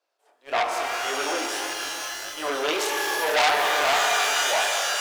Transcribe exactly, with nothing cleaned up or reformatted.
Do not seek to be released. Be released for a while, do not for a while.